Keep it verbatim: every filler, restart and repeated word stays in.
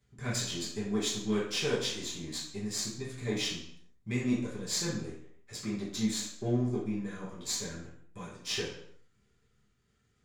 Passages in which the word church is used in the signification merely of an assembly has been deduced all that we now understand by the church.